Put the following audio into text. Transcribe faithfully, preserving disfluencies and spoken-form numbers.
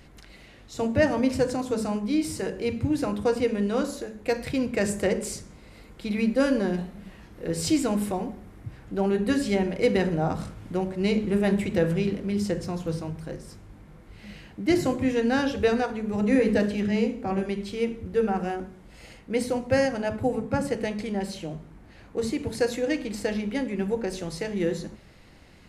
Son père, en mille sept cent soixante-dix, épouse en troisième noces Catherine Castets, qui lui donne euh, six enfants, dont le deuxième est Bernard, donc né le vingt-huit avril mille sept cent soixante-treize. Dès son plus jeune âge, Bernard Dubourdieu est attiré par le métier de marin, mais son père n'approuve pas cette inclination. Aussi, pour s'assurer qu'il s'agit bien d'une vocation sérieuse,